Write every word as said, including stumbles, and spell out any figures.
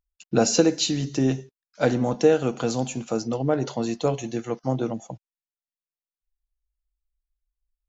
La sélectivité alimentaire représente une phase normale et transitoire du développement de l'enfant.